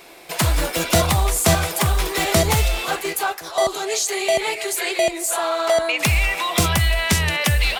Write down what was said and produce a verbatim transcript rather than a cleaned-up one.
Oldun işte yine güzel insan. Nedir bu haller? Hadi